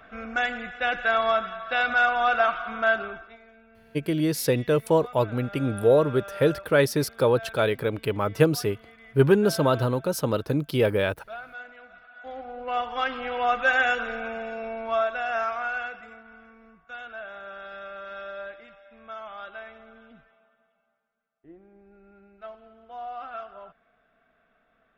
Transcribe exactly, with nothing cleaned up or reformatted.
के लिए centre for augmenting war with health crisis कवच कार्यक्रम के माध्यम से विभिन्न समाधानों का समर्थन किया गया था।